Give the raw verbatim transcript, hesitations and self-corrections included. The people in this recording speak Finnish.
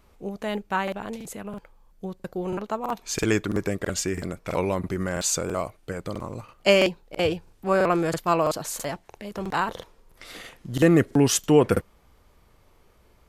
uuteen päivään, niin siellä on uutta kuunneltavaa. Se ei liity mitenkään siihen, että ollaan pimeässä ja peiton alla? Ei, ei. Voi olla myös valoisassa ja peiton päällä. Jenni Plus tuote